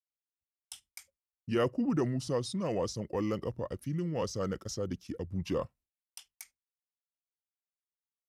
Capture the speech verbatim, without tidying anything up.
Yakubu da Musa suna wasan ƙwallon ƙafa a filin wasa na ƙasa da ke Abuja.